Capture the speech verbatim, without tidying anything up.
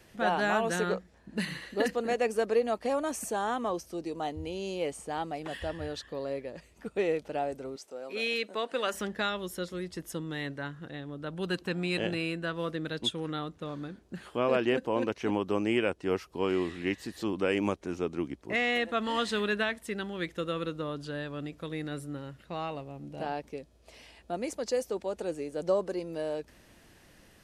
Pa da, da, malo da. se go, gospod Medak zabrinuo, kaj je ona sama u studiju? Ma nije sama, ima tamo još kolega koji je prave društvo. Jel? I popila sam kavu sa žličicom meda, evo, da budete mirni i e. da vodim računa o tome. Hvala lijepo, onda ćemo donirati još koju žličicu da imate za drugi put. E, pa može, u redakciji nam uvijek to dobro dođe, evo, Nikolina zna. Hvala vam, da. Tako je. Ma mi smo često u potrazi za dobrim